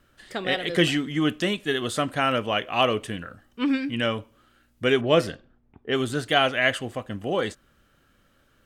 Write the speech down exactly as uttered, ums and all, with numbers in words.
come out of it. Because you, you would think that it was some kind of like auto tuner, mm-hmm. you know, but it wasn't. It was this guy's actual fucking voice.